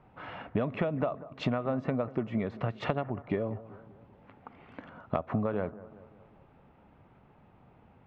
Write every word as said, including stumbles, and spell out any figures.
명쾌한 답, 지나간 생각들 중에서 다시 찾아볼게요. 아, 분갈이 할